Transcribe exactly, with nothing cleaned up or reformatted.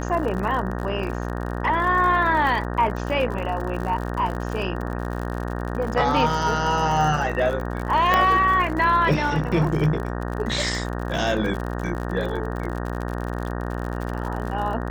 Es alemán, pues. Ah, Alzheimer, abuela, Alzheimer. ¿Ya entendiste? Ah, ya lo entendí. Ah, no, no, no. Ya lo entendí, ya lo entendí. No, no.